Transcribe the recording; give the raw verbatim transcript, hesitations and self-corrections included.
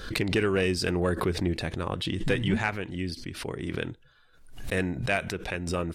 You can get a raise and work with new technology that mm-hmm. you haven't used before even. And that depends on